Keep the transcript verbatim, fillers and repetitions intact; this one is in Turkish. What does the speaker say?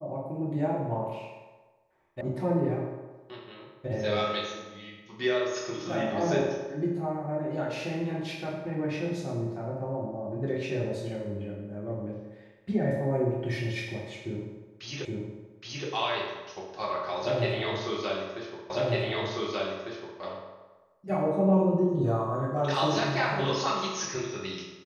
Aklımda bir yer var. Ya İtalya. Vize Ee, vermesi bu bir ara sıkıntılı Ya değil vize. aynen bir tane hani ya Schengen çıkartmayı başarırsam bir tane, tamam mı abi? Direkt şeye basacağım, diyeceğim ya ben bir, bir ay falan yurt dışına çıkmak istiyorum. Bir, Diyorum. bir ay çok para kalacak Evet yerin abi. yoksa özellikle çok Evet abi. çok para. Ya o kadar da değil ya. Hani belki Kalacak yer birkaç. bulursan hiç sıkıntı değil.